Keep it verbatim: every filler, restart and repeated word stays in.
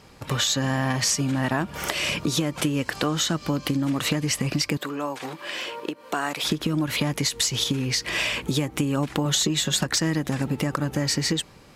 όπως ε, σήμερα, γιατί εκτός από την ομορφιά της τέχνης και του λόγου υπάρχει και η ομορφιά της ψυχής, γιατί όπως ίσως θα ξέρετε αγαπητοί ακροατές εσείς